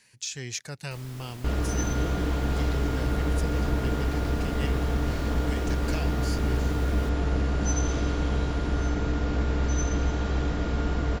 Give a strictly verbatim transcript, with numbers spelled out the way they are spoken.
שהשקעת מאמץ להביא מצד אחד באמת את הכאב ואת הכאוס.